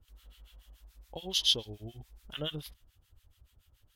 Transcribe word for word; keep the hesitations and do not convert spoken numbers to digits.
Also, another